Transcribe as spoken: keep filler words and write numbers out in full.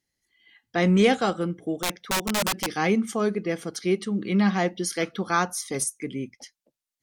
Bei mehreren Prorektoren wird die Reihenfolge der Vertretung innerhalb des Rektorats festgelegt.